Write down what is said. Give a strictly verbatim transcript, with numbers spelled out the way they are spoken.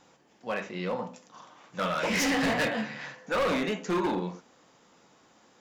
What if you don't? No, no. No, you need two.